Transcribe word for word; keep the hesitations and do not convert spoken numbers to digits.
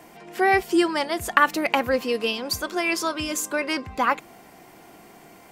For a few minutes after every few games, the players will be escorted back